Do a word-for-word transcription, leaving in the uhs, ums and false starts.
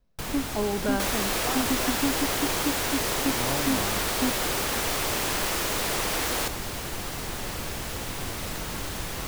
older.